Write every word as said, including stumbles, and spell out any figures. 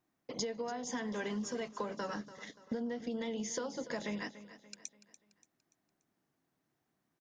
Llegó al San Lorenzo de Córdoba, donde finalizó su carrera.